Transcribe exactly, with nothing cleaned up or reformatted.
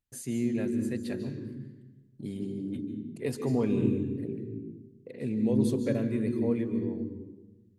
sí las desecha, ¿no? Y es como el, el, el modus operandi de Hollywood